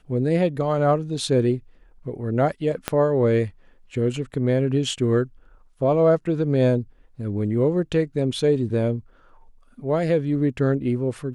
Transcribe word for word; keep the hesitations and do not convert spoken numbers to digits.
When they had gone out of the city, but were not yet far away, Joseph commanded his steward, "Follow after the men, and when you overtake them, say to them, 'Why have you returned evil for